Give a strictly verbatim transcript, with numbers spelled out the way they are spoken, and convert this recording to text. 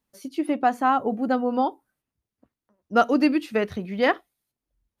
Si tu fais pas ça, au bout d'un moment, bah, au début, tu vas être régulière